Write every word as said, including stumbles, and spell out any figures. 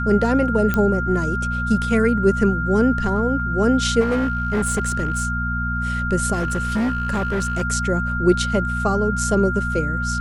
When Diamond went home at night, he carried with him one pound, one shilling, and sixpence, besides a few coppers extra which had followed some of the fares.